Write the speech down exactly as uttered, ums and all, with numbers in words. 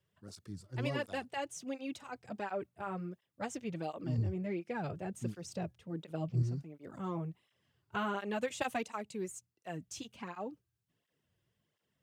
recipes. I, I mean, that, that. that that's when you talk about um, recipe development. Mm-hmm. I mean, there you go. That's the mm-hmm. first step toward developing mm-hmm. something of your own. Uh, another chef I talked to is uh, T. Cow.